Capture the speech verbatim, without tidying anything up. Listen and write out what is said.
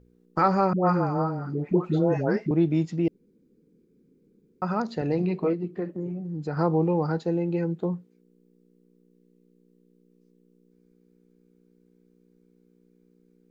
हाँ हाँ हाँ हाँ हाँ हाँ, बिल्कुल फ्री है भाई, पूरी बीच भी। हाँ हाँ चलेंगे, कोई दिक्कत नहीं है, जहाँ बोलो वहाँ चलेंगे हम तो।